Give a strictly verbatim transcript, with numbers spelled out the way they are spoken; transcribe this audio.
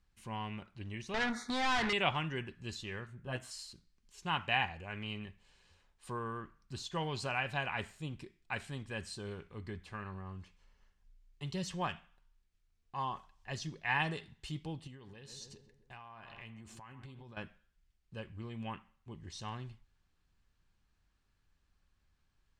from the newsletter. Yeah, I made one hundred this year. That's it's not bad. I mean, for the struggles that I've had, I think I think that's a, a good turnaround. And guess what? Uh, as you add people to your list uh, and you find people that, that really want what you're selling,